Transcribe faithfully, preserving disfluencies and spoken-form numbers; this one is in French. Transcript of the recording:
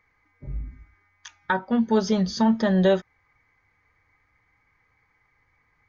A composé une centaine d'œuvres.